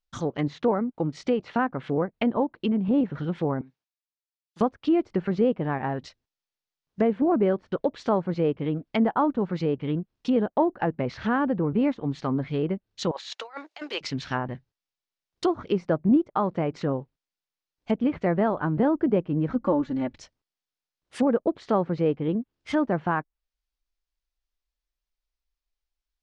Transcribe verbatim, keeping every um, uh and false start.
Hagel en storm komt steeds vaker voor en ook in een hevigere vorm. Wat keert de verzekeraar uit? Bijvoorbeeld de opstalverzekering en de autoverzekering keren ook uit bij schade door weersomstandigheden, zoals storm- en bliksemschade. Toch is dat niet altijd zo. Het ligt er wel aan welke dekking je gekozen hebt. Voor de opstalverzekering geldt er vaak